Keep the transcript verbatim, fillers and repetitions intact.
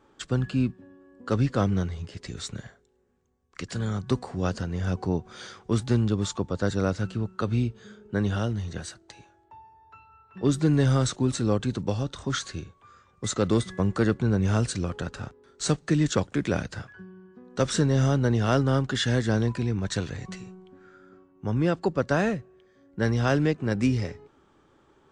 बचपन की कभी कामना नहीं की थी उसने। कितना दुख हुआ था नेहा को उस दिन जब उसको पता चला था कि वो कभी ननिहाल नहीं जा सकती। उस दिन नेहा स्कूल से लौटी तो बहुत खुश थी। उसका दोस्त पंकज अपने ननिहाल से लौटा था, सबके लिए चॉकलेट लाया था। तब से नेहा ननिहाल नाम के शहर जाने के लिए मचल रही थी। मम्मी आपको पता है ननिहाल में एक नदी है,